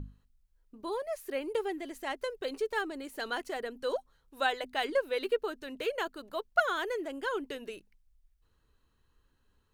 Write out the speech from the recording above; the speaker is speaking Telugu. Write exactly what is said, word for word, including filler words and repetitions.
బోనస్ రెండు వందల శాతం పెంచుతామనే సమాచారంతో వాళ్ళ కళ్ళు వెలిగిపోతుంటే నాకు గొప్ప ఆనందంగా ఉంటుంది.